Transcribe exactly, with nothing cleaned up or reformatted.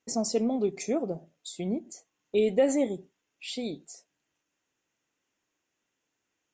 Essentiellement de Kurdes, sunnites, et d'Azéris, chiites.